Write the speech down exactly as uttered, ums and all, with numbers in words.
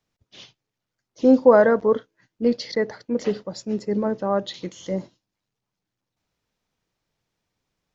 Тийнхүү орой бүр нэг чихрээ тогтмол хийх болсон нь Цэрмааг зовоож эхэллээ.